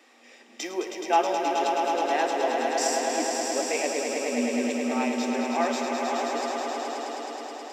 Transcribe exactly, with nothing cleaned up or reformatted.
do, do not only just perform as well and exceed what they have been able to do, there are some